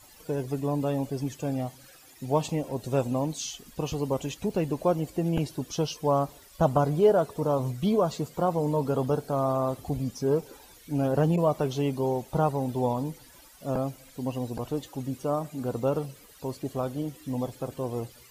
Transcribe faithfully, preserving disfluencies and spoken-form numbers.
to jak wyglądają te zniszczenia właśnie od wewnątrz. Proszę zobaczyć, tutaj dokładnie w tym miejscu przeszła ta bariera, która wbiła się w prawą nogę Roberta Kubicy, raniła także jego prawą dłoń. Tu możemy zobaczyć Kubica, Gerber, polskie flagi, numer startowy